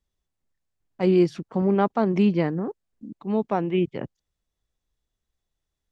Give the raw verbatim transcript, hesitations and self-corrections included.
Ahí es como una pandilla, ¿no? Como pandillas.